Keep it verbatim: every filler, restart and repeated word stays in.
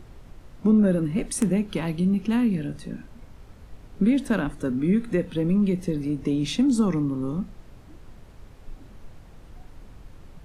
Bunların hepsi de gerginlikler yaratıyor. Bir tarafta büyük depremin getirdiği değişim zorunluluğu,